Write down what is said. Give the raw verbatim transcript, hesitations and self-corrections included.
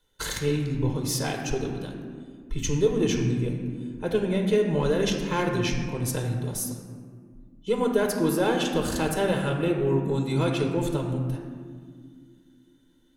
خیلی باهاش سرد شده بودن. پیچونده بودشون دیگه. حتی میگن که مادرش طردش میکنه سر این داستان. یه مدت گذشت تا خطر حمله بورگوندی ها که گفتم مونده.